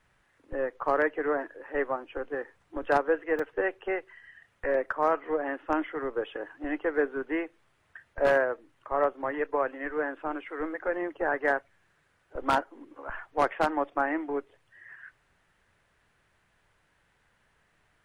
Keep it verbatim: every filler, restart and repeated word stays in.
کاری که رو حیوان شده مجوز گرفته که کار رو انسان شروع بشه. یعنی که به زودی کارآزمایی بالینی رو انسان شروع میکنیم که اگر واکسن مطمئن بود